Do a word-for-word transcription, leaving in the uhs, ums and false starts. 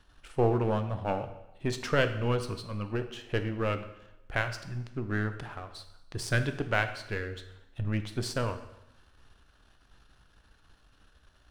forward along the hall. His tread, noiseless on the rich, heavy rug, passed into the rear of the house, descended the back stairs, and reached the cellar.